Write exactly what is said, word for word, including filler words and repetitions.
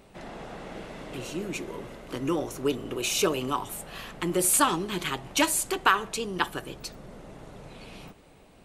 As usual, the north wind was showing off, and the sun had had just about enough of it.